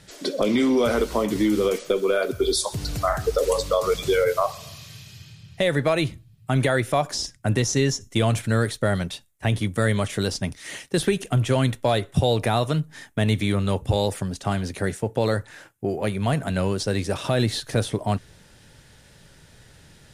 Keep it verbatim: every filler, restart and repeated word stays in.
I knew I had a point of view that, I, that would add a bit of something to the market that wasn't already there, you know. Hey everybody, I'm Gary Fox and this is The Entrepreneur Experiment. Thank you very much for listening. This week I'm joined by Paul Galvin. Many of you will know Paul from his time as a Kerry footballer. What you might not know is that he's a highly successful entrepreneur.